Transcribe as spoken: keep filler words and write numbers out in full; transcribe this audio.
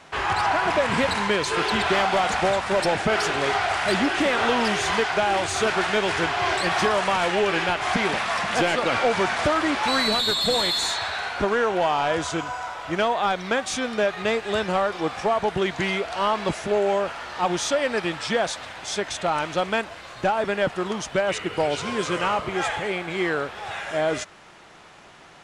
Kind of been hit and miss for Keith Dambrot's ball club offensively. Hey, you can't lose Nick Dials, Cedric Middleton, and Jeremiah Wood and not feel it. That's exactly. Over thirty-three hundred points career-wise. And, you know, I mentioned that Nate Linhart would probably be on the floor. I was saying it in jest six times. I meant diving after loose basketballs. He is in obvious pain here as